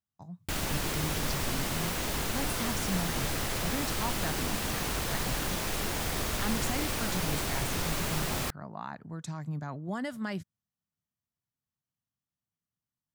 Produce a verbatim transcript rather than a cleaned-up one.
Let's have some more. We're going to talk about the I'm excited for today's guest. I think you're going to like her a lot. We're talking about one of my